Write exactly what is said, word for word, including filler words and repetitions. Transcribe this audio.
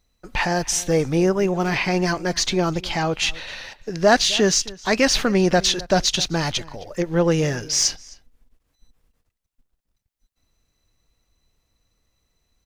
pets, they immediately want to hang out next to you on the couch. That's just, I guess for me, that's just, that's just magical. It really is.